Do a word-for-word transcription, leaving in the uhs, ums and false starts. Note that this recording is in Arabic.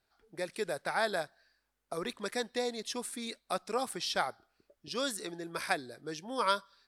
قال كده تعالى أوريك مكان تاني تشوف فيه أطراف الشعب، جزء من المحلة، مجموعة